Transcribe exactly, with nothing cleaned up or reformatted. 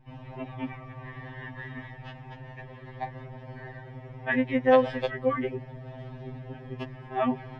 I can tell she's recording. Oh.